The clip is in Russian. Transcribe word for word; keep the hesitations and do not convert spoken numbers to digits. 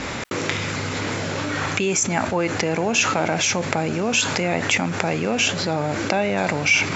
песня ой ты рожь хорошо поешь ты о чем поешь золотая рожь